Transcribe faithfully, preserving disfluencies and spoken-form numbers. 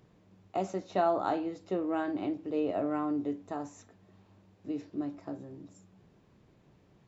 as a child I used to run and play around the tusk with my cousins